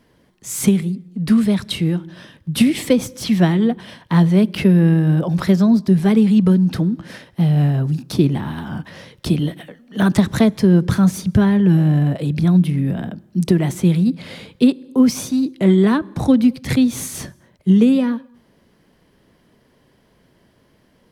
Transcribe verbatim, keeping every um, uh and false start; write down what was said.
série d'ouverture du festival avec euh, en présence de Valérie Bonneton, euh, oui, qui est la, qui est l'interprète principale euh, eh bien du euh, de la série, et aussi la productrice Léa